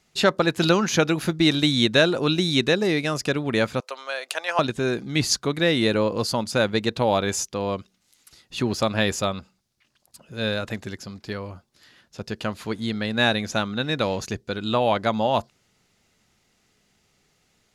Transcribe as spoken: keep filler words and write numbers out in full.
köpa lite lunch. Jag drog förbi Lidl, och Lidl är ju ganska roliga för att de kan ju ha lite mysk och grejer och, och sånt så här vegetariskt och tjosan hejsan. Eh, jag tänkte liksom till att, så att jag kan få i mig näringsämnen idag och slipper laga mat.